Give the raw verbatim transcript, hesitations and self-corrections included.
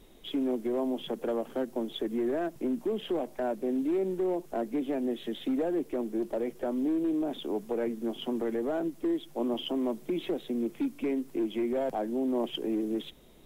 sino que vamos a trabajar con seriedad, incluso hasta atendiendo a aquellas necesidades que, aunque parezcan mínimas o por ahí no son relevantes o no son noticias, signifiquen eh, llegar a algunos eh,